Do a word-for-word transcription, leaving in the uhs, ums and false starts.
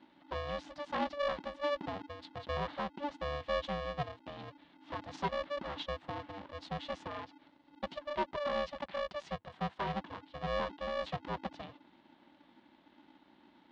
I used to decide rapidly that it was the happiest life a human being felt a sudden compassion for her, and so she said, "If you can get the money to the county seat before five o'clock, you will not lose your property."